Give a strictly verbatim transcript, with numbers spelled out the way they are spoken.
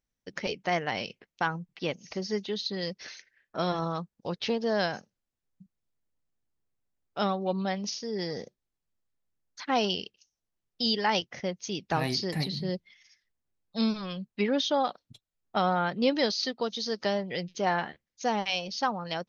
可以带来方便，可是就是呃，我觉得呃，我们是太依赖科技，导太太致就是嗯，比如说呃，你有没有试过就是跟人家在上网聊